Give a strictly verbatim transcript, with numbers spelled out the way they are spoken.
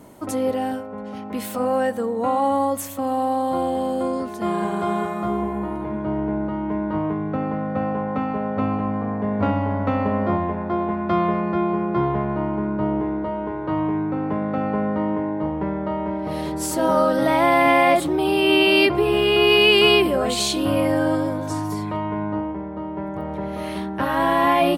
Hold it up before the walls fall down. So let me be your shield. I